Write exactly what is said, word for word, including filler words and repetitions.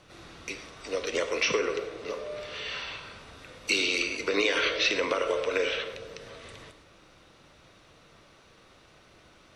y no tenía consuelo, ¿no? Y venía, sin embargo, a poner